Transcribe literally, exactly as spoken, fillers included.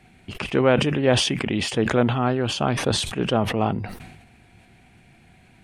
Dywedir Iesu Grist ei glanhau o saith ysbryd aflan.